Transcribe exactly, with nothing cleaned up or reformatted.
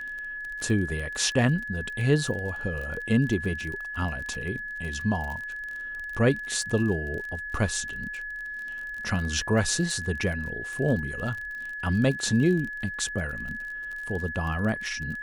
to the extent that his or her individuality is marked, breaks the law of precedent, transgresses the general formula, and makes a new experiment for the direction